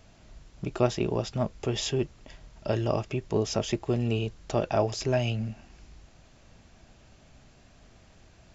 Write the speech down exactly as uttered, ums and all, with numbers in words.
because it was not pursued, a lot of people subsequently thought I was lying.